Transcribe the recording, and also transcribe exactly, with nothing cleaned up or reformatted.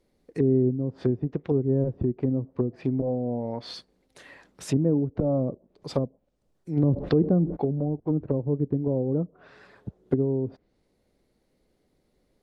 Eh, no sé si te podría decir que en los próximos, sí me gusta, o sea, no estoy tan cómodo con el trabajo que tengo ahora, pero